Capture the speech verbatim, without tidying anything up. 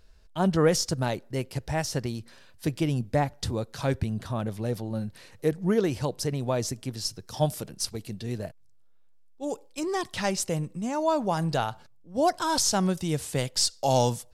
underestimate their capacity for getting back to a coping kind of level, and it really helps any ways that give us the confidence we can do that. Well, in that case then, now I wonder, what are some of the effects of